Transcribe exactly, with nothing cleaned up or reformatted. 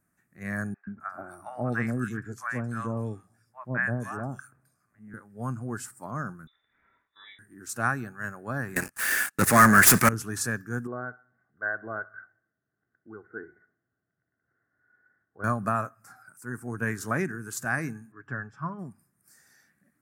And uh, all the neighbors exclaimed, "Oh, what bad luck! I mean, you're a one-horse farm, and your stallion ran away." And the farmer supposedly said, "Good luck, bad luck, we'll see." Well, about three or four days later, the stallion returns home.